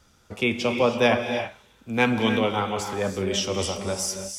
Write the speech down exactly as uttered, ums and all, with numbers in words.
a két csapat, de nem gondolnám azt, hogy ebből is sorozat lesz.